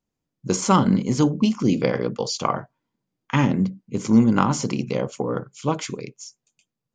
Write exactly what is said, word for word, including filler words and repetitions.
The Sun is a weakly variable star, and its luminosity therefore fluctuates.